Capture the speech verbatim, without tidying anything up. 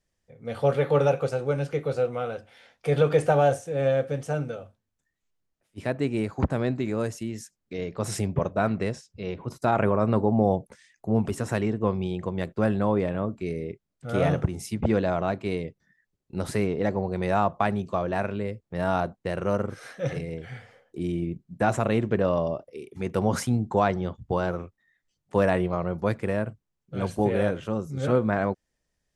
Mejor recordar cosas buenas que cosas malas. ¿Qué es lo que estabas eh, pensando? Fíjate que justamente que vos decís eh, cosas importantes, eh, justo estaba recordando cómo, cómo empecé a salir con mi, con mi actual novia, ¿no? Que, que al Ah, principio la verdad que, no sé, era como que me daba pánico hablarle, me daba terror, eh, y te vas a reír, pero eh, me tomó cinco años poder, poder animarme, ¿puedes creer? No puedo creer, hostia. yo, yo No, me